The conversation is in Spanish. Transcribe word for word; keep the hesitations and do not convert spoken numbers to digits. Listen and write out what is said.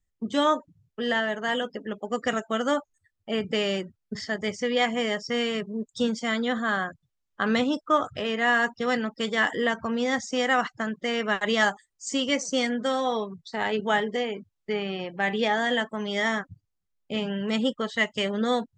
Yo, la verdad, lo que, lo poco que recuerdo eh, de, o sea, de ese viaje de hace quince años a, a México era que, bueno, que ya la comida sí era bastante variada. Sigue siendo, o sea, igual de, de variada la comida en México, o sea, que uno